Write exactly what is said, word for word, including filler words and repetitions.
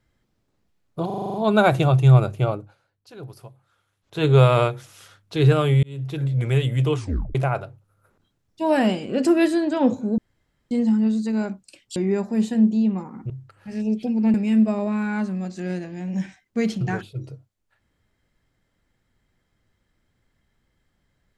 哦，那还挺好，挺好的，挺好的，这个不错。这个这个相当于这里里面的鱼都属于大的。对，特别是这种湖，经常就是这个约会圣地嘛，那就是动不动有面包啊什么之类的，嗯味挺大。是的，是的。